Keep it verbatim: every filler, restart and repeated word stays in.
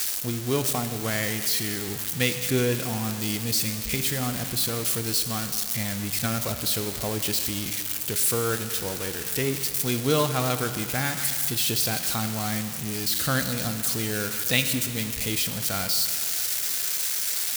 we will find a way to make good on the missing Patreon episode for this month, and the canonical episode will probably just be deferred until a later date. We will, however, be back. It's just that timeline is currently unclear. Thank you for being patient with us.